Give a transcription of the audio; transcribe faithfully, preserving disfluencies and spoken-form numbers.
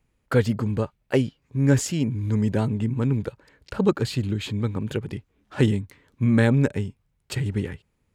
ꯀꯔꯤꯒꯨꯝꯕ ꯑꯩ ꯉꯁꯤ ꯅꯨꯃꯤꯗꯥꯡꯒꯤ ꯃꯅꯨꯡꯗ ꯊꯕꯛ ꯑꯁꯤ ꯂꯣꯏꯁꯤꯟꯕ ꯉꯝꯗ꯭ꯔꯕꯗꯤ ꯍꯌꯦꯡ ꯃꯦꯝꯅ ꯑꯩ ꯆꯩꯕ ꯌꯥꯏ꯫